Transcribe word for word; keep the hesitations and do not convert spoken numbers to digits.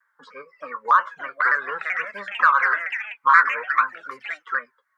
a watchmaker lives with his daughter, Margaret, on Fleet Street.